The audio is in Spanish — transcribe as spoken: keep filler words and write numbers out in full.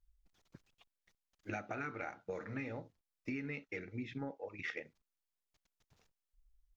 La palabra Borneo tiene el mismo origen.